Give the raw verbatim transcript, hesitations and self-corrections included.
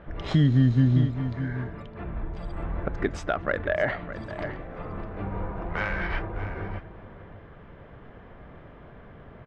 That's good stuff right there. Right there.